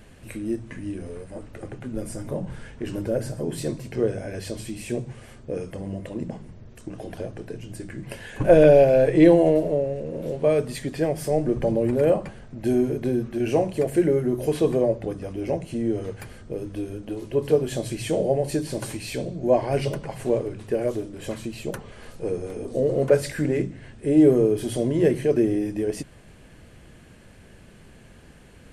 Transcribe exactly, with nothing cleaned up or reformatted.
particulier depuis euh, un peu plus de vingt-cinq ans, et je m'intéresse aussi un petit peu à, à la science-fiction euh, pendant mon temps libre, ou le contraire peut-être, je ne sais plus. Euh, et on, on, on va discuter ensemble pendant une heure de, de, de gens qui ont fait le, le crossover, on pourrait dire, de gens qui, euh, de, de, d'auteurs de science-fiction, romanciers de science-fiction, voire agents parfois euh, littéraires de, de science-fiction, euh, ont, ont basculé et euh, se sont mis à écrire des, des récits.